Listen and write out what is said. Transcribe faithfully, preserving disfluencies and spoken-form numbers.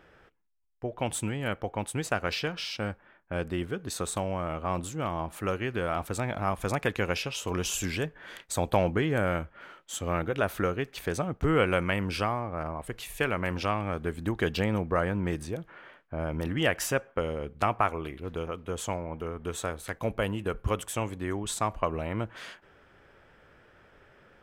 Pour continuer, pour continuer sa recherche, David, ils se sont rendus en Floride en faisant, en faisant quelques recherches sur le sujet. Ils sont tombés euh, sur un gars de la Floride qui faisait un peu le même genre, en fait, qui fait le même genre de vidéo que Jane O'Brien Media. Euh, mais lui accepte euh, d'en parler, là, de, de, son, de, de sa, sa compagnie de production vidéo sans problème.